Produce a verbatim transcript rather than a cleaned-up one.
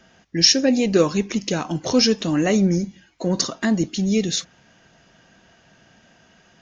Le chevalier d'or répliqua en projetant l'Aimee contre un des piliers de son